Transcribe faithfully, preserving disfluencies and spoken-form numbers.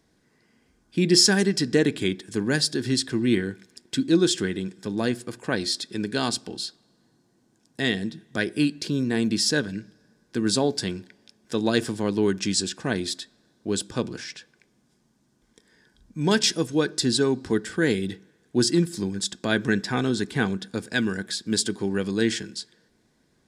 He decided to dedicate the rest of his career to illustrating the life of Christ in the Gospels, and by eighteen ninety-seven, the resulting The Life of Our Lord Jesus Christ was published. Much of what Tissot portrayed was influenced by Brentano's account of Emmerich's mystical revelations.